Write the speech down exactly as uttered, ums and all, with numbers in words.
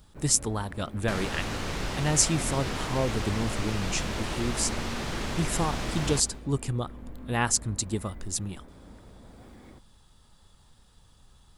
This the lad got very angry, and as he thought hard that the North Wind should behave so, he thought he'd just look him up and ask him to give up his meal.